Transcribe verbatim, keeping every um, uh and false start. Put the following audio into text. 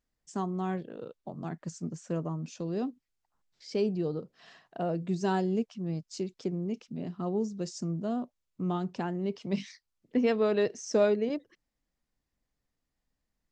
insanlar onun arkasında sıralanmış oluyor. Şey diyordu, güzellik mi, çirkinlik mi, havuz başında mankenlik mi diye böyle söyleyip